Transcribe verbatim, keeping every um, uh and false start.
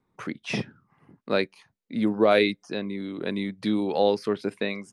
preach. Like you write and you and you do all sorts of things